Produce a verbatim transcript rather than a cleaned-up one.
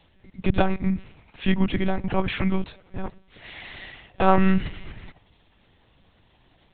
Gedanken, vier gute Gedanken, glaube ich, schon gut, ja. Ähm,